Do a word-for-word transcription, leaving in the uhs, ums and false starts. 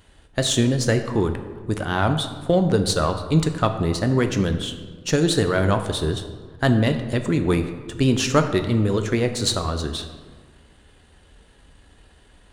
as soon as they could, with arms, formed themselves into companies and regiments, chose their own officers, and met every week to be instructed in military exercises.